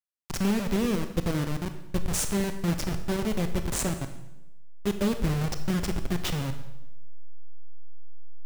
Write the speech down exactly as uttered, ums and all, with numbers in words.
No deal for the moment, but the spare parts were folded up at the summit. It opened onto the picture.